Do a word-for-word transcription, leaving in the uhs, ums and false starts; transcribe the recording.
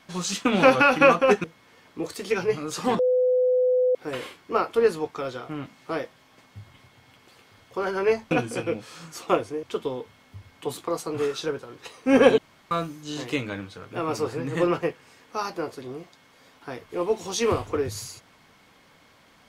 欲しいものが決まってる目的がね。そう。はい。まあとりあえず僕からじゃあ、うん、はい。この間ね。そうなんですよ。そうなんですね。ちょっとドスパラさんで調べたんで。事件がありましたからね。まあそうですね。この前わーってなった時にね。はい。今僕欲しいものはこれです。